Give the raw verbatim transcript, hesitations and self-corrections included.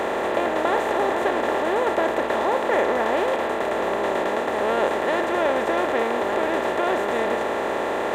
It must hold some clue about the culprit, right? That's what I was hoping, but it's busted.